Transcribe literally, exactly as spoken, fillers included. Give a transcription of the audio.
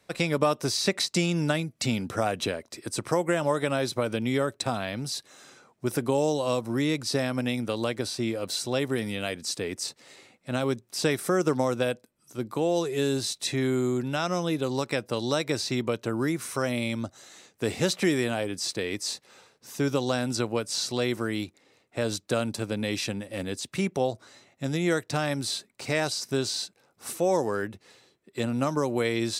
Talking about the sixteen nineteen Project. It's a program organized by the New York Times with the goal of re-examining the legacy of slavery in the United States. And I would say furthermore that the goal is to not only to look at the legacy, but to reframe the history of the United States through the lens of what slavery has done to the nation and its people. And the New York Times casts this forward in a number of ways